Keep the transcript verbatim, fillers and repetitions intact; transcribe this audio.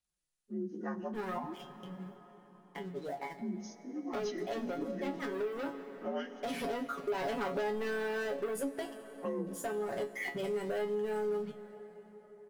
Ờ, à, dạ em em vẫn khá ngành luôn á. Em em là em học bên uh, logistics, xong rồi em thì em làm bên uh, ngân hàng.